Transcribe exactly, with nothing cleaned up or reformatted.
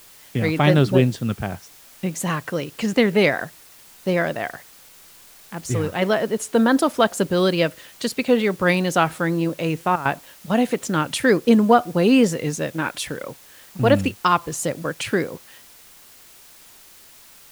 Yeah, right? find The those the wins from the past. Exactly, 'cause they're there. They are there. Yeah. Absolutely. I le it's the mental flexibility of just because your brain is offering you a thought, what if it's not true? In what ways is it not true? What if Mm. the opposite were true?